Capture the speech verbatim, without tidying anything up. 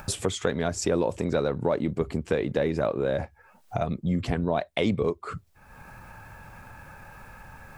It's frustrating me. I see a lot of things out there. Write your book in thirty days out there. Um, you can write a book.